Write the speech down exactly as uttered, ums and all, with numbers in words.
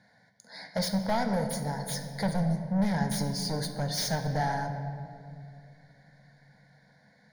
Esmu pārliecināts, ka viņi neatzīs jūs par savu dēlu.